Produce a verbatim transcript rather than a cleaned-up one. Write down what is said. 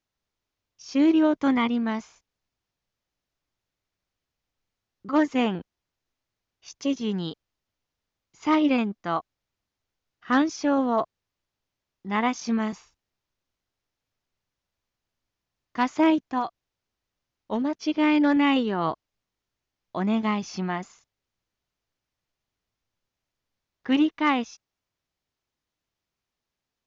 終了となります。午前しちじにサイレンと半鐘を鳴らします。火災とお間違いのないようお願いします。繰り返し